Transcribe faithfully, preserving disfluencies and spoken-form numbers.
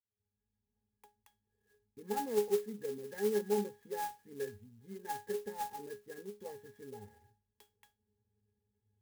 Emmanuel Kofi Gbeneda nye mɔmefia si le zi dzi na keta ametianutɔ asisi la.